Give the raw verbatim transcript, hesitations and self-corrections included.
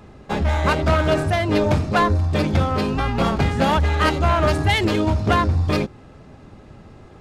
I'm gonna send you back to your mama. Lord, I'm gonna send you back to